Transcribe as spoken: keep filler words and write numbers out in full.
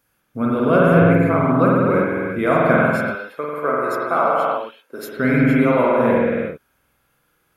When the lead had become liquid, the alchemist took from his pouch the strange yellow egg.